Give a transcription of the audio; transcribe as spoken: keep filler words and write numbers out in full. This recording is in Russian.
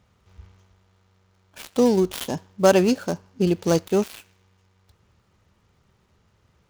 что лучше барвиха или платеж